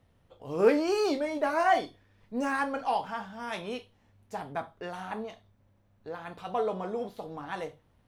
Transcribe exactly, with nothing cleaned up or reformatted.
เฮ้ยไม่ได้งานมันออกฮ่าๆอย่างนี้จัดแบบร้านเนี่ยร้านพระบรมรูปทรงม้าเลย